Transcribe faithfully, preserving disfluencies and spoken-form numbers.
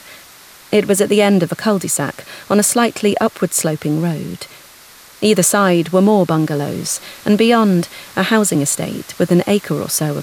It was at the end of a cul-de-sac, on a slightly upward-sloping road. Either side were more bungalows, and beyond, a housing estate with an acre or so of